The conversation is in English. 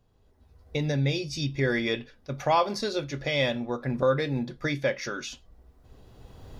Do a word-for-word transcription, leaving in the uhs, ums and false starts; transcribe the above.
In the Meiji period, the provinces of Japan were converted into prefectures.